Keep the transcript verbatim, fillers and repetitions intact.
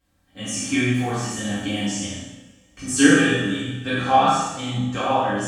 and security forces in Afghanistan. Conservatively, the cost in dollars